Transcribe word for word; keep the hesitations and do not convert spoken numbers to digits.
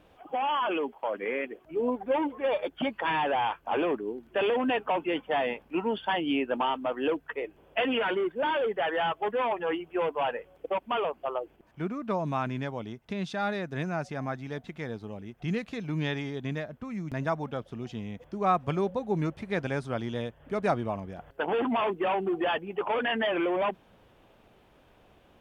ခွာလို့ခေါ်တယ်လူသုံးတဲ့အချစ်ခံရတာဘာလို့တော့တလုံးနဲ့ကောက်ချက်ချရင်လူလူဆိုင်ရည်သမားမလုပ်ခဲ့အဲ့ဒီကလေးလှလိုက်တာဗျာကိုတော့အောင်ကျော်ကြီးပြောသွားတယ်တော့မှတ်လို့သွားလို့လူတို့တော်မှာအနေနဲ့ပေါ့လေထင်ရှားတဲ့သတင်းစာဆရာမကြီးလည်းဖြစ်ခဲ့တယ်ဆိုတော့လေဒီနေ့ခေတ်လူငယ်တွေအနေနဲ့အတူယူနိုင်ကြဖို့အတွက်ဆိုလို့ရှိရင်သူကဘလို့ပုံကိုမျိုးဖြစ်ခဲ့တယ်လဲဆိုတာလေးလည်းပြောပြပေးပါတော့ဗျာသဘောမောက်ကြောင်းသူဗျာဒီတခေါက်နဲ့နဲ့လုံလောက်